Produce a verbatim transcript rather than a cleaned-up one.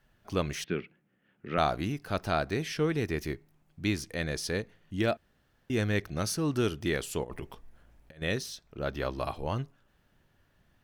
açıklamıştır. Ravi Katade şöyle dedi: Biz Enes'e ya yemek nasıldır diye sorduk. Enes radıyallahu anh